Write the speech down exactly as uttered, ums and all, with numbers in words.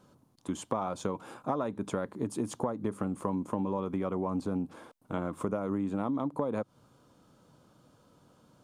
to Spa. So I like the track. It's it's quite different from from a lot of the other ones, and uh, for that reason, I'm I'm quite happy.